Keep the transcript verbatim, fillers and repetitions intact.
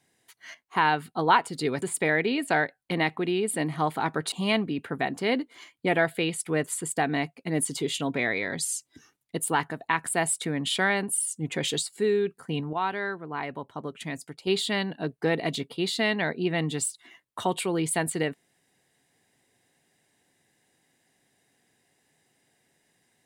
have a lot to do with disparities. Our inequities in health opportunity can be prevented, yet are faced with systemic and institutional barriers. Its lack of access to insurance, nutritious food, clean water, reliable public transportation, a good education, or even just culturally sensitive